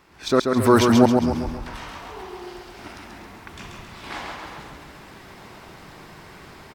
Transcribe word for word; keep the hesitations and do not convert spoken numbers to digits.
Starting verse one.